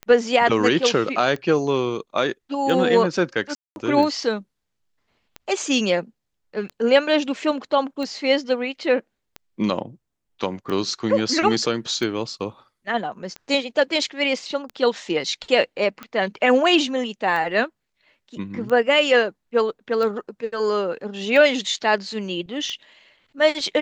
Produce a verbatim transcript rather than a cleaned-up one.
baseado The naquele Richard? filme Ah, aquele. Ai, eu, não, eu do, nem sei de que é que do se Tom trata isso. Cruise. É assim, é, lembras do filme que Tom Cruise fez, The Richard? Não. Tom Cruise conheço Não, Missão Impossível só. não, não, mas tens- então tens que ver esse filme que ele fez, que é, é, portanto, é um ex-militar que, que Uhum. vagueia pelo, pela, pela regiões dos Estados Unidos, mas